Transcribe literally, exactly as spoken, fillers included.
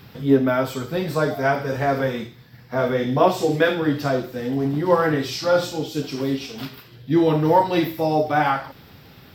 E M S or things like that that have a have a muscle memory type thing. When you are in a stressful situation, you will normally fall back